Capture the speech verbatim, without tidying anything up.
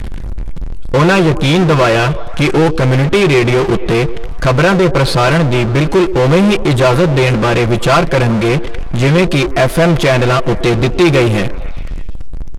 ਉਹਨਾਂ ਯਕੀਨ ਦਿਵਾਇਆ ਕਿ ਉਹ ਕਮਿਊਨਿਟੀ ਰੇਡੀਓ ਉੱਤੇ ਖਬਰਾਂ ਦੇ ਪ੍ਰਸਾਰਣ ਦੀ ਬਿਲਕੁਲ ਉਵੇਂ ਹੀ ਇਜਾਜ਼ਤ ਦੇਣ ਬਾਰੇ ਵਿਚਾਰ ਕਰਨਗੇ ਜਿਵੇਂ ਕਿ ਐਫ ਐਮ ਚੈਨਲਾਂ ਉੱਤੇ ਦਿੱਤੀ ਗਈ ਹੈ।